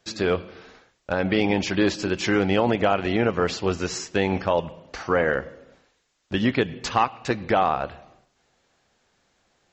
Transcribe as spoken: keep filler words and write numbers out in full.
to and being introduced to the true and the only God of the universe was this thing called prayer. That you could talk to God